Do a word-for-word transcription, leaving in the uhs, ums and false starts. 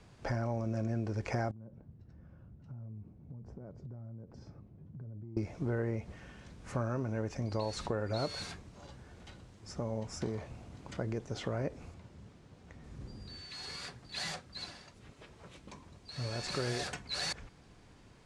panel and then into the cabinet. Um, once that's done, it's going to be very firm and everything's all squared up. So we'll see if I get this right. Oh, that's great.